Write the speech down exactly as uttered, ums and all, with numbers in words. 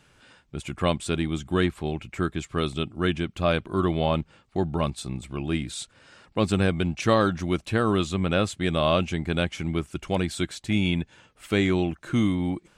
Mister Trump said he was grateful to Turkish President Recep Tayyip Erdogan for Brunson's release. Brunson had been charged with terrorism and espionage in connection with the twenty sixteen failed coup